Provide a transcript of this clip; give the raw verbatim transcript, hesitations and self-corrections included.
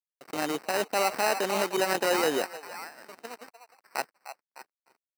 Finalizar esta bajada tenemos el kilómetro diez ya.